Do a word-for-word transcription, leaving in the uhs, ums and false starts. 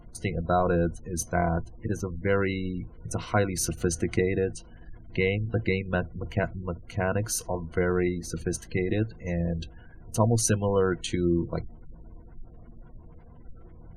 thing about it is that it is a very, it's a highly sophisticated game. The game me mecha mechanics are very sophisticated, and it's almost similar to like